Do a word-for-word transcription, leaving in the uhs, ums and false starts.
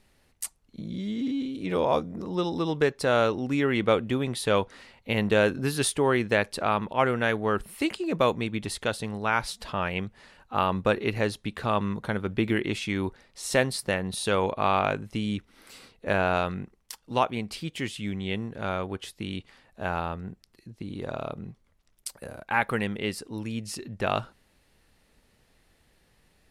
you know, a little little bit uh, leery about doing so. And uh, this is a story that um, Otto and I were thinking about maybe discussing last time, um, but it has become kind of a bigger issue since then. So uh, the um, Latvian Teachers Union, uh, which the um, the um, uh, acronym is LEADSDA,